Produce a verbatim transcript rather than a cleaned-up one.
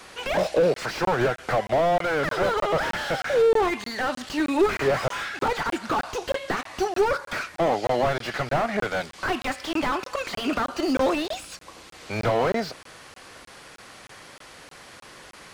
Oh, oh, for sure, yeah, come on in. Oh, I'd love to. Yeah. But I've got to get back to work. Oh, well, why did you come down here then? I just came down to complain about the noise. Noise?